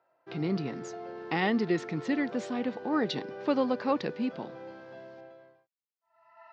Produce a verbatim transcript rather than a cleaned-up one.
Indians, and it is considered the site of origin for the Lakota people.